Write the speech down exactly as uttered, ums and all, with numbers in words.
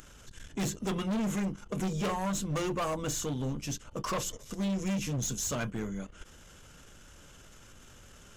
is the manoeuvring of the Yars mobile missile launchers across three regions of Siberia.